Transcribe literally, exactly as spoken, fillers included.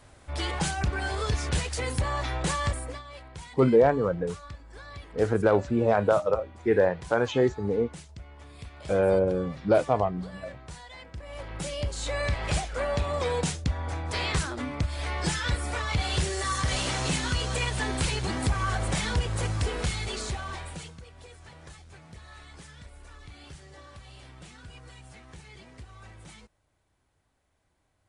كله يعني ولا ايه؟ افرض لو في هي عندها اراء كده يعني، فانا شايف ان ايه، آه لا طبعا.